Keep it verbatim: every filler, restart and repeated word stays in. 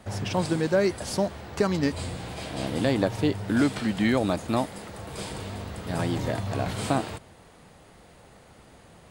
Ses chances de médaille sont terminées. Et là, il a fait le plus dur maintenant. Il arrive à la fin